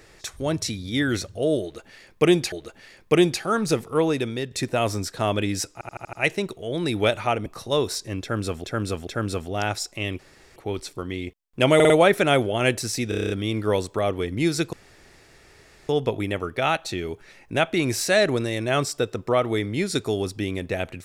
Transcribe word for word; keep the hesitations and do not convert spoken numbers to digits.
twenty years old. But in, but in terms of early to mid two thousands comedies, I think only Wet Hot and close in terms of terms of terms of laughs and quotes for me. Now, my, my wife and I wanted to see the Mean Girls Broadway musical, but we never got to. And that being said, when they announced that the Broadway musical was being adapted